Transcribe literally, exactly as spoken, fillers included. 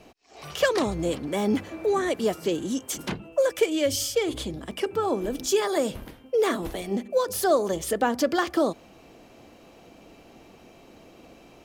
Come on in, then. Wipe your feet. Look at you shaking like a bowl of jelly. Now then, what's all this about a black hole?